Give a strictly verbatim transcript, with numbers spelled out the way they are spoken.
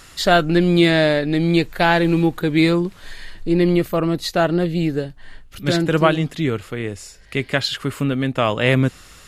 deixado na minha, na minha cara e no meu cabelo e na minha forma de estar na vida. Portanto, mas que trabalho interior foi esse? O que é que achas que foi fundamental? É a